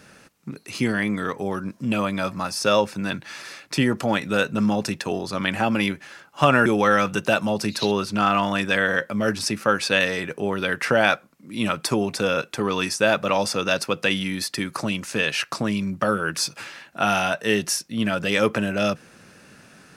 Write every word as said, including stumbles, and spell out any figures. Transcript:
hearing or, or knowing of myself. And then to your point, the, the multi-tools. I mean, how many hunters are you aware of that that multi-tool is not only their emergency first aid or their trap, you know, tool to, to release that, but also that's what they use to clean fish, clean birds. Uh, it's, you know, they open it up